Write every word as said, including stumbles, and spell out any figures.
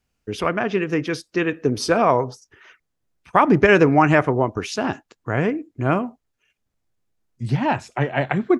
So I imagine if they just did it themselves, probably better than one half of one percent, right? No? Yes, I, I, I would